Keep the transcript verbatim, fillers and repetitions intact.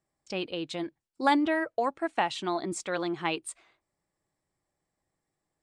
Estate agent, lender, or professional in Sterling Heights.